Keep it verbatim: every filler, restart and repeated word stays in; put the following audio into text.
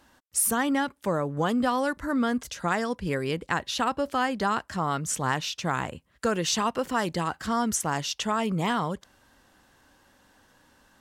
Sign up for a one dollar per month trial period at shopify.com slash try. Go to shopify.com slash try now.